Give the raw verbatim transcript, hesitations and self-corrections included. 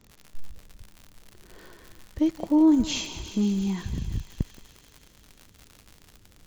Прикончи меня.